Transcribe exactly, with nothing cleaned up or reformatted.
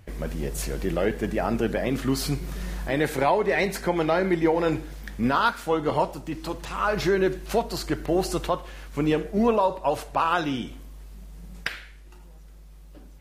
man die jetzt hier, die Leute, die andere beeinflussen. Eine Frau, die eins Komma neun Millionen Nachfolger hat und die total schöne Fotos gepostet hat von ihrem Urlaub auf Bali.